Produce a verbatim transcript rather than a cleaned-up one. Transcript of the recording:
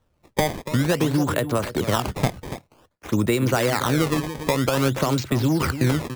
dieser Besuch etwas gebracht hat. Zudem sei er angesichts von Donald Trumps Besuch nicht